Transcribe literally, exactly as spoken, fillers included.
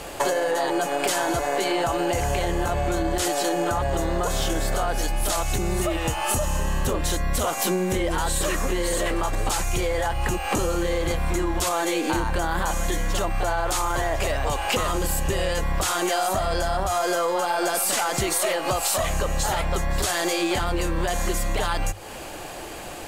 in a canopy, I'm making up religion off the mushroom stars. Just talk to me, don't you talk to me. I keep it in my pocket, I can pull it if you want it. You gon' have to jump out on it. Okay, okay. I'm a spirit bomb, ya holla holla while I charge you. Give a fuck about the planet, young and reckless, God.